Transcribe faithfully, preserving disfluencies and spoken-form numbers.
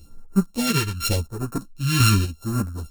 He thought it himself that he could easily fool you.